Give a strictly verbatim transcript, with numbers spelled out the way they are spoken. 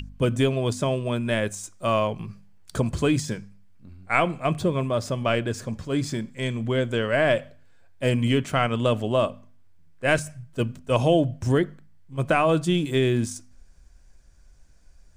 but dealing with someone that's um, complacent. Mm-hmm. I'm I'm talking about somebody that's complacent in where they're at, and you're trying to level up. That's the the whole brick mythology is